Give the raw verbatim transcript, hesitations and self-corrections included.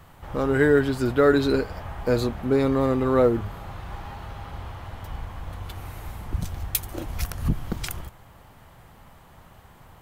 Under here is just as dirty as it as being running the road.